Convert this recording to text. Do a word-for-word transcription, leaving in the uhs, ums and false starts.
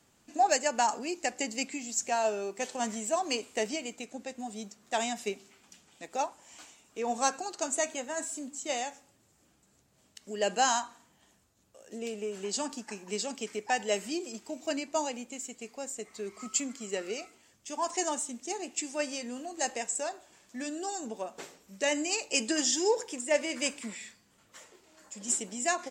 On va dire, bah oui, tu as peut-être vécu jusqu'à euh, quatre-vingt-dix ans, mais ta vie, elle était complètement vide. Tu n'as rien fait. D'accord ? Et on raconte comme ça qu'il y avait un cimetière où là-bas, les, les, les gens qui les gens qui n'étaient pas de la ville, ils ne comprenaient pas en réalité c'était quoi cette coutume qu'ils avaient. Tu rentrais dans le cimetière et tu voyais le nom de la personne, le nombre d'années et de jours qu'ils avaient vécu. Tu dis, c'est bizarre.